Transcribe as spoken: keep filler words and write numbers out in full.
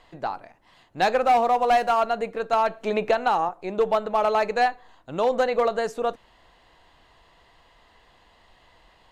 ಇದ್ದಾರೆ. ನಗರದ ಹೊರವಲಯದ ಅನಧಿಕೃತ ಕ್ಲಿನಿಕ್ ಅನ್ನ ಇಂದು ಬಂದ್ ಮಾಡಲಾಗಿದೆ. ನೋಂದಣಿಗೊಳ್ಳದೆ ಸುರತ್